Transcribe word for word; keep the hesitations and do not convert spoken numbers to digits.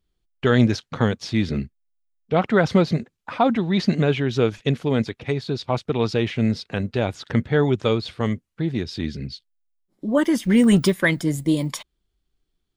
during this current season. Doctor Rasmussen, how do recent measures of influenza cases, hospitalizations, and deaths compare with those from previous seasons? What is really different is the intent